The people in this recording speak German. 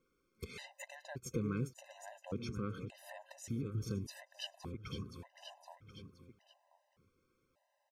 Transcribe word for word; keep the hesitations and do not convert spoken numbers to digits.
Er gilt als der meist deutschsprachige Fantasy- und Science-Fiction-Autor.